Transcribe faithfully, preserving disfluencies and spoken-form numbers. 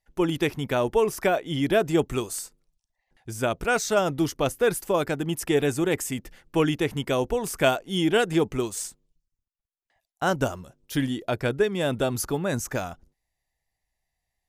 Politechnika Opolska i Radio Plus. Zaprasza Duszpasterstwo Akademickie Resurrexit, Politechnika Opolska i Radio Plus. Adam, czyli Akademia Damsko-Męska.